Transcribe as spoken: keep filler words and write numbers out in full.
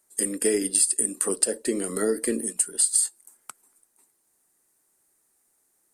engaged in protecting American interests.